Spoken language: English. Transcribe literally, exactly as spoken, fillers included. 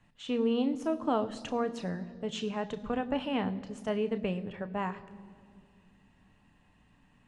She leaned so close towards her that she had to put up a hand to steady the babe at her back.